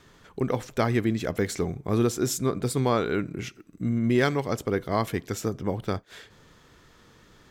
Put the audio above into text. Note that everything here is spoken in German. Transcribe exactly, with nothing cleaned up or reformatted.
Und auch da hier wenig Abwechslung. Also das ist das nochmal mehr noch als bei der Grafik. Das hat aber auch da